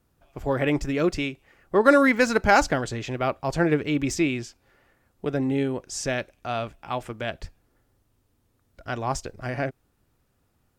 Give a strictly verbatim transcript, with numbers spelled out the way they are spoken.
before heading to the O T, where we're going to revisit a past conversation about alternative A B Cs with a new set of alphabet. I lost it. I had